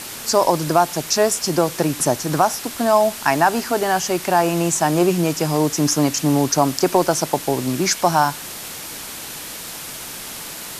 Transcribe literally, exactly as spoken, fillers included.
Od dvadsaťšesť do tridsaťdva stupňov. Aj na východe našej krajiny sa nevyhnete horúcim slnečným lúčom. Teplota sa popoludní vyšplhá